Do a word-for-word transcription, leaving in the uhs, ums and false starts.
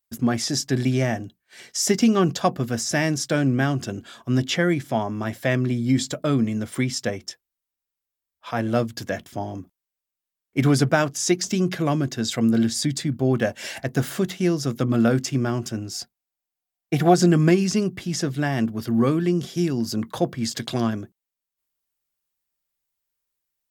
with my sister Leanne, sitting on top of a sandstone mountain on the cherry farm my family used to own in the Free State. I loved that farm. It was about sixteen kilometers from the Lesotho border at the foothills of the Maloti Mountains. It was an amazing piece of land with rolling hills and koppies to climb.